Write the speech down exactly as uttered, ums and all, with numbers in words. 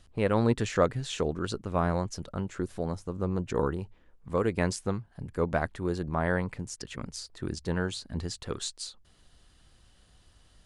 He had only to shrug his shoulders at the violence and untruthfulness of the majority, vote against them, and go back to his admiring constituents, to his dinners and his toasts.